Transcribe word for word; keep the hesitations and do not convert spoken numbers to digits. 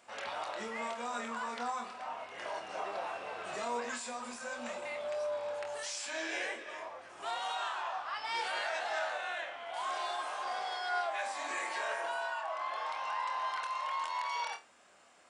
I uwaga, i uwaga. Białorusia ze mną. Trzy, dwa, jeden. Enrique.